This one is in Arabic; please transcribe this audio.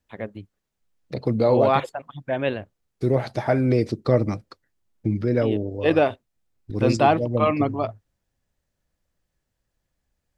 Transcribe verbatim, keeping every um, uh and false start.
الحاجات دي. تاكل بقى هو وبعد كده احسن واحد بيعملها. تروح تحلي في الكرنك، قنبله ايه و... إيه ده؟ ده ورز انت عارف بلبن الكرنك كده. بقى.